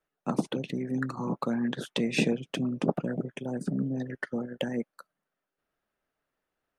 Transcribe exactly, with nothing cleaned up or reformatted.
After leaving Hawkeye and Stacia returned to private life in Maladroit, Ike.